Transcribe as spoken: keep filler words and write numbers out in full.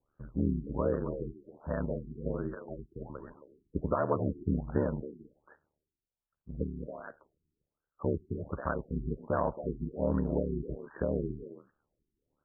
Steve Clay handled very openly, because I wasn't convinced that co-sacrificing yourself is the only way to save